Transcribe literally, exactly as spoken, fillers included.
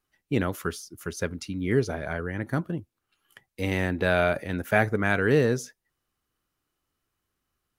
you know, for, for seventeen years, I, I ran a company. And, uh, and the fact of the matter is,